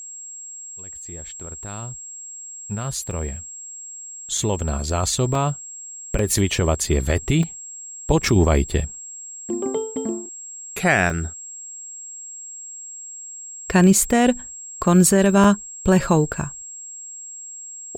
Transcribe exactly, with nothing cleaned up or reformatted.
Lekcia štvrtá. Nástroje. Slovná zásoba, precvičovacie vety. Počúvajte. Can. Kanister, konzerva, plechovka.